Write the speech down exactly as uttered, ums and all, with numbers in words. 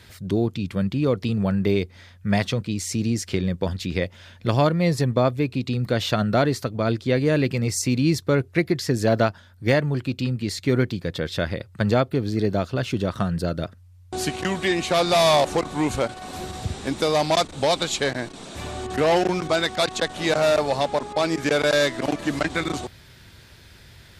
दो T twenty और तीन वनडे मैचों की सीरीज़ खेलने पहुंची है। लाहौर में जिम्बाब्वे की टीम का शानदार इस्तकबाल किया गया, लेकिन इस सीरीज़ पर क्रिकेट से ज़्यादा गैर मुल्की टीम की सिक्योरिटी का चर्चा है। पंजाब के वज़ीर दाखिला शुजा खान ज़ादा। सिक्योरिटी इंशाल्लाह फुल प्रूफ है, इंतजामात बहुत अच्छे हैं। ग्राउंड मैंने कल चेक किया है, वहाँ पर पानी दे रहा है, ग्राउंड की मेंटेनेंस